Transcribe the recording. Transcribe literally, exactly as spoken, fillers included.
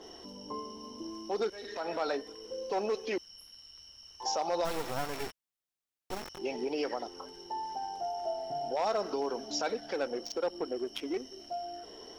புதுகை பண்பலை தொண்ணூத்தி சமுதாய வானொலி என் இனிய வணக்கம். வாரந்தோறும் சனிக்கிழமை சிறப்பு நிகழ்ச்சியில்